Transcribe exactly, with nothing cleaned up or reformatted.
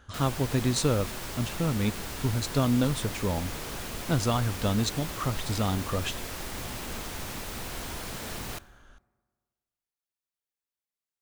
have what they deserve, and Hermie, who has done no such wrong as I have done, is not crushed as I am crushed.